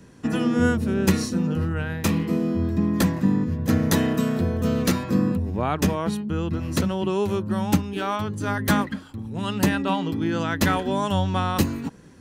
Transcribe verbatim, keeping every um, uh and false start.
The Memphis in the rain, whitewashed buildings and old overgrown yards. I got one hand on the wheel, I got one on my